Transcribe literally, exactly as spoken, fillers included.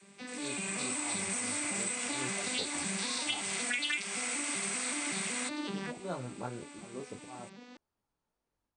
ที่ที่ใช่ที่มีความสุขทุกเรื่องมันมันรู้สึกว่า